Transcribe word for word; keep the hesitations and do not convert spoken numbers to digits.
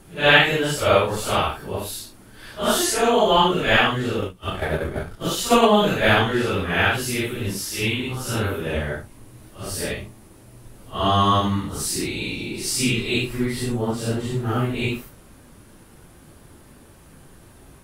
back in the scope or sock. Whoops. Let's just go along the boundaries of the. Okay, there we go. Let's just go along the boundaries of the map to see if we can see what's over there. Let's see. Um, let's see. Seed eight three two one seven two nine eight.